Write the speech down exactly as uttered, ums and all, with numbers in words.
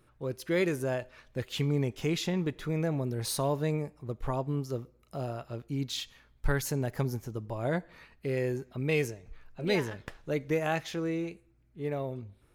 What's great is that the communication between them when they're solving the problems of uh, of each person that comes into the bar is amazing. Amazing. Yeah. Like they actually, you know,